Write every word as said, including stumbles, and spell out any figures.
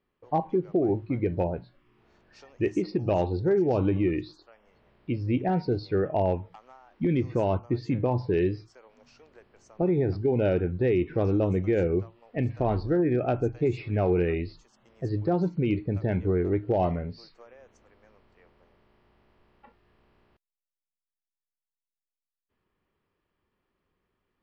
up to four gigabytes. The EasyBus is very widely used. It's the ancestor of unified P C buses, but it has gone out of date rather long ago and finds very little application nowadays, as it doesn't meet contemporary requirements.